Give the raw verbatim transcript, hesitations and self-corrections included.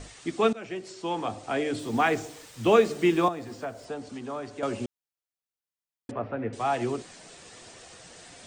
E quando a gente soma a isso mais dois bilhões e setecentos milhões, que é o dinheiro para a Sanepar e outros,